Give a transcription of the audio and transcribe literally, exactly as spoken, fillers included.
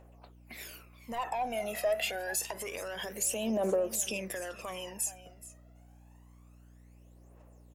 Not all manufacturers of the era had the same number of scheme for their planes.